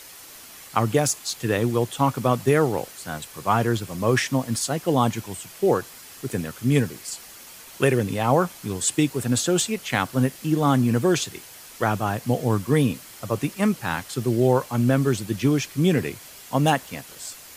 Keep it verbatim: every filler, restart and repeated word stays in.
Our guests today will talk about their roles as providers of emotional and psychological support within their communities. Later in the hour, we will speak with an associate chaplain at Elon University, Rabbi Maor Green, about the impacts of the war on members of the Jewish community on that campus.